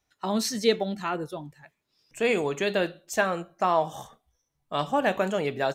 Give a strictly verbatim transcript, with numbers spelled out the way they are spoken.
好像世界崩塌的状态。所以我觉得像到呃后来观众也比较